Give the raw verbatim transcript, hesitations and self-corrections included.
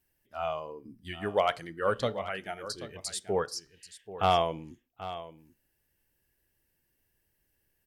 Um, you, you're rocking it. We already talked about how you got into, into sports. Into sports. Um, um,